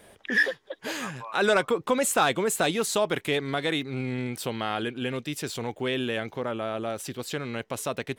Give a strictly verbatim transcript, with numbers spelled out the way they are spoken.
Allora, co- come stai? Come stai? Io so perché magari, mh, insomma, le, le notizie sono quelle, ancora la, la situazione non è passata, che